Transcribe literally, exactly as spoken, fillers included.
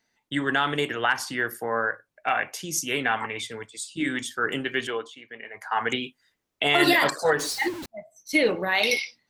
You were nominated last year for a T C A nomination, which is huge for individual achievement in a comedy. And oh, yeah, of course, too, right?